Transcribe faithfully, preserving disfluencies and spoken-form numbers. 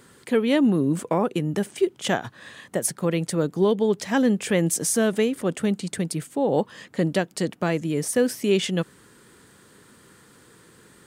career move or in the future. That's according to a Global Talent Trends survey for twenty twenty-four conducted by the Association of